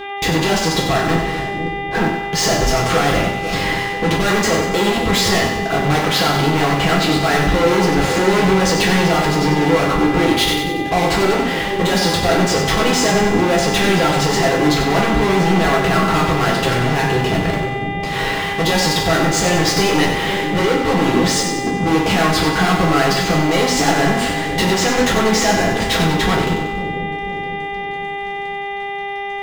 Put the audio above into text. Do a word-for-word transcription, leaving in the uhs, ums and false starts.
to the Justice Department, who said this on Friday. The department said eighty percent of Microsoft email accounts used by employees in the four U S attorneys' offices in New York were breached. All told, the Justice Department said twenty-seven U S attorneys' offices had at least one employee's email account compromised during the hacking campaign. The Justice Department said in a statement that it believes the accounts were compromised from May seventh to December twenty-seventh, twenty twenty.